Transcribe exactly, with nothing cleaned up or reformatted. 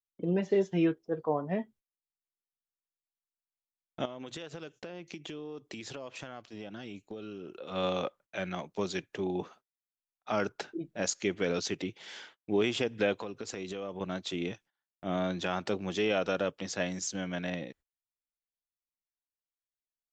इनमें से सही उत्तर कौन है? uh, मुझे ऐसा लगता है कि जो तीसरा ऑप्शन आपने दिया ना, equal and opposite to earth escape velocity, वही शायद ब्लैक होल का सही जवाब होना चाहिए। uh, जहां तक मुझे याद आ रहा है अपनी साइंस में मैंने